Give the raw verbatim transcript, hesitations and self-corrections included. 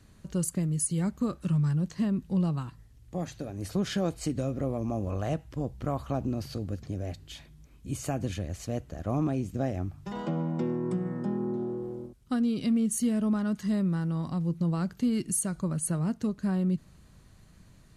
Toska emisijako Romanothem Ulava. Poštovani slušaoci, dobro vam ovo lepo, prohladno subotnje veče. Iz sadržaja Sveta Roma izdvajamo. Ani emisija Romanothem ano avutnovakti sakova savato ka emi